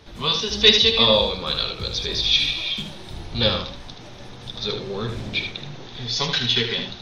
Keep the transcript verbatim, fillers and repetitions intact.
Was it Space Chicken? Oh, it might not have been Space Chicken. No. Was it Warren Chicken? It was something chicken.